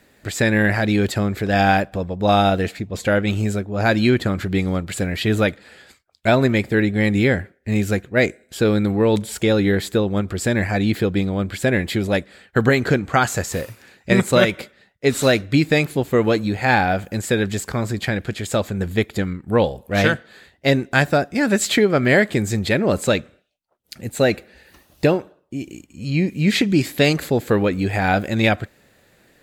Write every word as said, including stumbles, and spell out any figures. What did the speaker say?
percenter. How do you atone for that? Blah, blah, blah. There's people starving. He's like, well, how do you atone for being a one percenter? She's like, I only make thirty grand a year. And he's like, right. So in the world scale, you're still a one percenter. How do you feel being a one percenter? And she was like, her brain couldn't process it. And it's like, it's like, be thankful for what you have instead of just constantly trying to put yourself in the victim role. Right. Sure. And I thought, yeah, that's true of Americans in general. It's like, it's like, don't, you, you should be thankful for what you have and the opportunity